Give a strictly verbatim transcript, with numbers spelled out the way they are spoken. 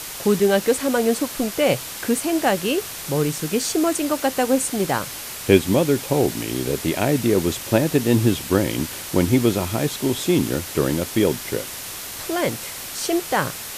고등학교 삼 학년 소풍 때 그 생각이 머릿속에 심어진 것 같다고 했습니다. His mother told me that the idea was planted in his brain when he was a high school senior during a field trip. Plant, 심다.